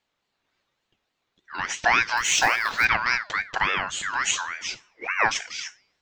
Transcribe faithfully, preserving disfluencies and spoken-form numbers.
Los tallos son ligeramente translúcidos, huecosos.